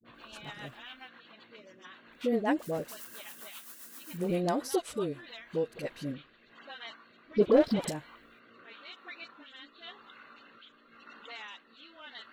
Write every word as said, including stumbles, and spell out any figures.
Vielen Dank, Wolf. Wo hinaus so früh, Rotkäppchen? Die Großmutter.